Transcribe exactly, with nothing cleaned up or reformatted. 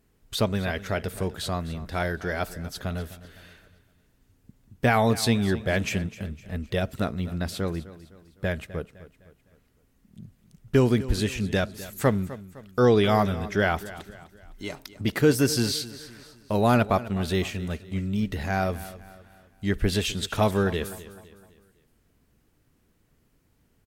something that I tried to focus on the entire draft, and it's kind of balancing your bench and, and, and depth, not even necessarily bench, but building position depth from early on in the draft. Yeah. Because this is a lineup optimization, like, you need to have your positions covered. If